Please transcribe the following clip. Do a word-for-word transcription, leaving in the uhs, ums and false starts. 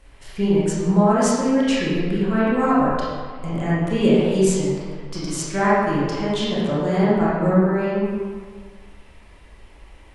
Phoenix modestly retreated behind Robert, and Anthea hastened to distract the attention of the land by murmuring,